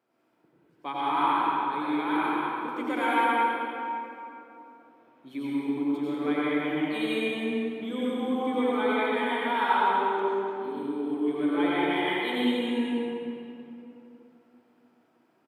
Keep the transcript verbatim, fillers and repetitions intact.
Pa, Ayah, you put your right hand in, you put your right hand out, you put your right hand in.